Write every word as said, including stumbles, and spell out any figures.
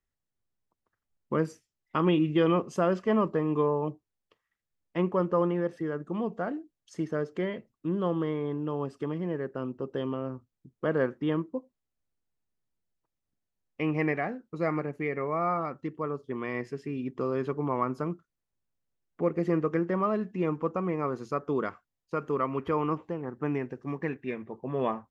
Pues a mí, yo no, sabes que no tengo, en cuanto a universidad como tal, sí, sabes que no me, no es que me genere tanto tema perder tiempo en general, o sea, me refiero a tipo a los trimestres y, y todo eso como avanzan, porque siento que el tema del tiempo también a veces satura, satura mucho a uno tener pendiente como que el tiempo, cómo va.